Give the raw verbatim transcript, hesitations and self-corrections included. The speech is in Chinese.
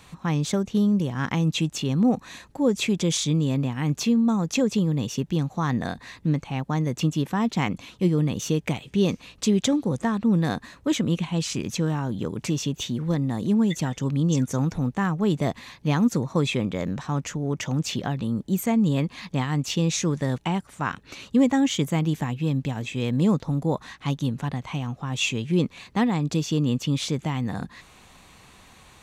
欢迎收听两岸安居节目。过去这十年，两岸经贸究竟有哪些变化呢？那么台湾的经济发展又有哪些改变？至于中国大陆呢？为什么一开始就要有这些提问呢？因为角逐明年总统大位的两组候选人抛出重启二零一三年两岸签署的 A C F A， 因为当时在立法院表决没有通过，还引发了太阳花学运。当然，这些年轻世代呢，